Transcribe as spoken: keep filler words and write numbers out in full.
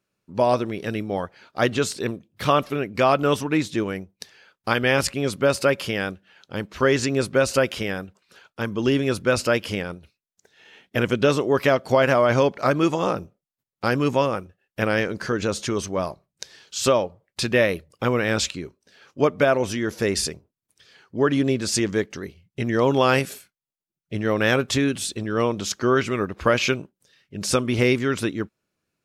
bother me anymore. I just am confident God knows what he's doing. I'm asking as best I can. I'm praising as best I can. I'm believing as best I can. And if it doesn't work out quite how I hoped, I move on. I move on. And I encourage us to as well. So today, I want to ask you, what battles are you facing? Where do you need to see a victory? In your own life, in your own attitudes, in your own discouragement or depression, in some behaviors that you're